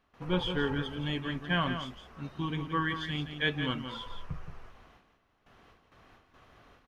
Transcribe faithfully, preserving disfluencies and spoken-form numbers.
Bus service to neighboring towns, including Bury Saint Edmunds.